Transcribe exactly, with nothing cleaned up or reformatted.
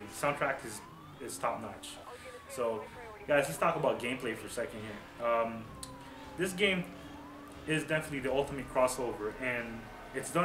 The soundtrack is, is top notch. So guys, let's talk about gameplay for a second here. Um, this game is definitely the ultimate crossover, and it's done